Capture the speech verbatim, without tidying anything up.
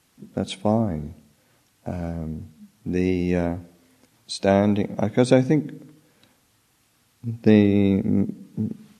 that's fine. Um, the uh, standing, because I think the